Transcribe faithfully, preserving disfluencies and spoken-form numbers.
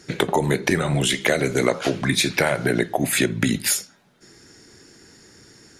come tema musicale della pubblicità delle cuffie Beats.